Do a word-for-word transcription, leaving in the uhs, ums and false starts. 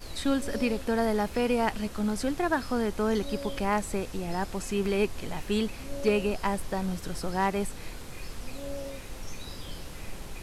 Schultz, directora de la feria, reconoció el trabajo de todo el equipo que hace y hará posible que la F I L llegue hasta nuestros hogares